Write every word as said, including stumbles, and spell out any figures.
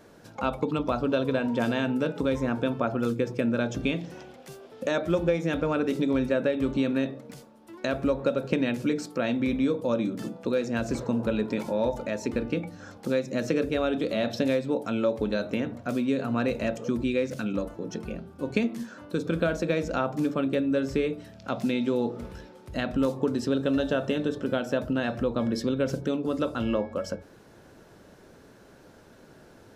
आपको अपना पासवर्ड डाल के जाना है अंदर। तो गाइस यहाँ पे हम पासवर्ड डाल के इसके अंदर आ चुके हैं। ऐप लॉक गाइस यहाँ पे हमारा देखने को मिल जाता है, जो कि हमने ऐप लॉक कर रखे नेटफ्लिक्स, प्राइम वीडियो और यूट्यूब। तो गाइस यहाँ से इसको हम कर लेते हैं ऑफ ऐसे करके। तो गाइस ऐसे करके हमारे जो ऐप्स हैं गाइस वो अनलॉक हो जाते हैं। अब ये हमारे ऐप्स जो कि गाइस अनलॉक हो चुके हैं। ओके, तो इस प्रकार से गाइस आप अपने फ़ोन के अंदर से अपने जो ऐप लॉक को डिसेबल करना चाहते हैं तो इस प्रकार से अपना ऐप लॉक आप डिसेबल कर सकते हैं, उनको मतलब अनलॉक कर सकते हैं।